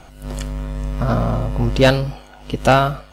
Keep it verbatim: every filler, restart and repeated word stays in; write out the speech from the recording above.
Nah, kemudian kita